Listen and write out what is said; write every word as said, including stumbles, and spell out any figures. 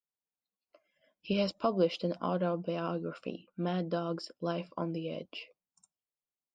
He has published an autobiography, "Mad Dog's Life on the Edge".